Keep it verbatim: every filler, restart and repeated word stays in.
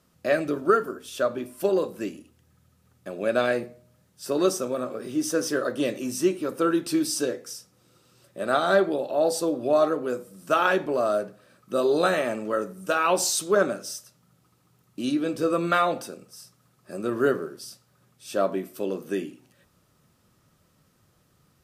and the rivers shall be full of thee. And when I, so listen, when I, he says here again, Ezekiel thirty-two six, and I will also water with thy blood the land where thou swimmest, even to the mountains, and the rivers shall be full of thee.